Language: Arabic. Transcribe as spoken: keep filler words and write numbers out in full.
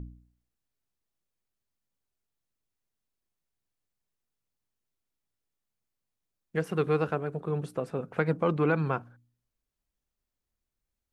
يا اسطى الدكتور ده خلي بالك ممكن يكون مستقصدك. فاكر برضو لما